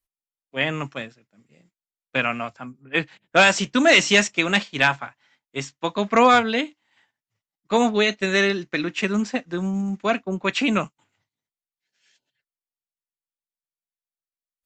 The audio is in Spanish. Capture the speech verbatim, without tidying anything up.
Bueno, puede ser también. Pero no tan. eh, Ahora, si tú me decías que una jirafa es poco probable, ¿cómo voy a tener el peluche de un, ce- de un puerco, un cochino?